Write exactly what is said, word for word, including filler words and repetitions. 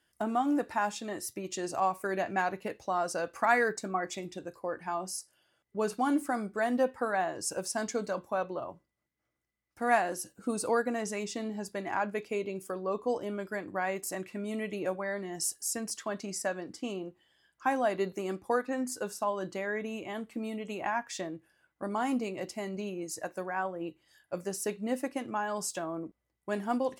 Among the passionate speeches offered at Madaket Plaza prior to marching to the courthouse was one from Brenda Perez of Centro del Pueblo. Perez, whose organization has been advocating for local immigrant rights and community awareness since twenty seventeen, highlighted the importance of solidarity and community action, reminding attendees at the rally of the significant milestone when Humboldt